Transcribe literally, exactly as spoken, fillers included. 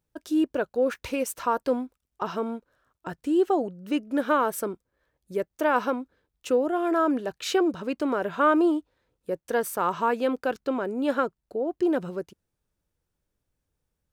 एकाकी स्थातुम् अहम् अतीव उद्विग्नः आसम्, यत्र अहं चोराणां लक्ष्यं भवितुम् अर्हामि, यत्र साहाय्यं कर्तुम् अन्यः कोऽपि न भवति।